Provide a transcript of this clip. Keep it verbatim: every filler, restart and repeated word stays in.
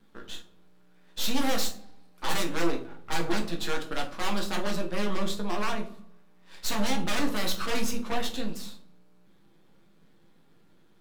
She has, I didn't really, I went to church, but I promised I wasn't there most of my life. So we both asked crazy questions.